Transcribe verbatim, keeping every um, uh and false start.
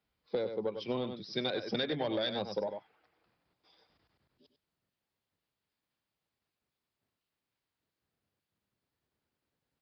في في برشلونه انتوا السنه السنه دي مولعينها الصراحه.